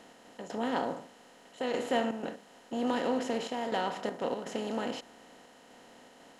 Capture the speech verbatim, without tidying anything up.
as well. So it's um you might also share laughter, but also you might